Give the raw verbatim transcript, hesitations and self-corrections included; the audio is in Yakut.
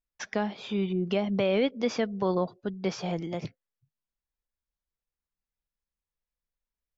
Аска сүүрүүгэ бэйэбит да сөп буолуохпут да сэһэллэр